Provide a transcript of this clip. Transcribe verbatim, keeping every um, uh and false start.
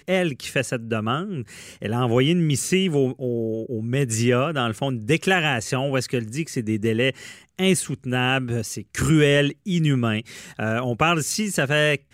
elle qui fait cette demande. Elle a envoyé une missive aux, aux, aux médias, dans le fond, une déclaration où est-ce qu'elle dit que c'est des délais insoutenables, c'est cruel, inhumain. Euh, on parle ici, ça fait